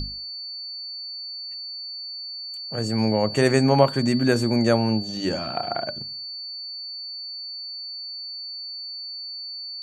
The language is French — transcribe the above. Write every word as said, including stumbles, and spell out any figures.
Vas-y, mon grand. Quel événement marque le début de la Seconde Guerre mondiale?